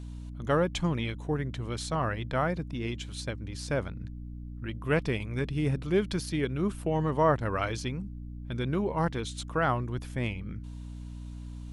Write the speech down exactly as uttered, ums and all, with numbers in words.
Ugaratoni, according to Vasari, died at the age of seventy-seven, regretting that he had lived to see a new form of art arising and the new artists crowned with fame.